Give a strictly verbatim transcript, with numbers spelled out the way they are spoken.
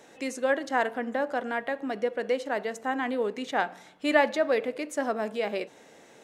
छत्तीसगड, झारखंड, कर्नाटक, मध्य प्रदेश, राजस्थान आणि ओडिशा ही राज्य बैठकीत सहभागी आहेत.